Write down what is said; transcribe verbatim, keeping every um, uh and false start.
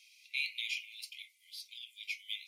and national history course, none of which remains